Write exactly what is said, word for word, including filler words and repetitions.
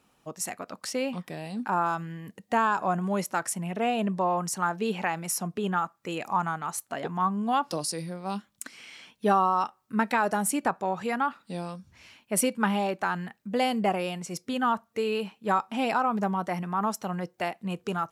muotisekoituksia. Okay. Um, Tämä on muistaakseni Rainbow, sellainen vihreä, missä on pinaattia, ananasta ja mangoa. Tosi hyvä. Ja mä käytän sitä pohjana. Joo. Ja sit mä heitän blenderiin siis pinaattia. Ja hei, arvo mitä mä oon tehnyt, mä oon ostanut nyt niitä pinaattia